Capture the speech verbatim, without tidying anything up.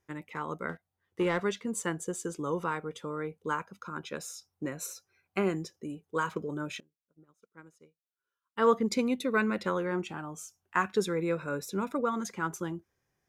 caliber. The average consensus is low vibratory, lack of consciousness, and the laughable notion of male supremacy. I will continue to run my Telegram channels, act as radio host, and offer wellness counseling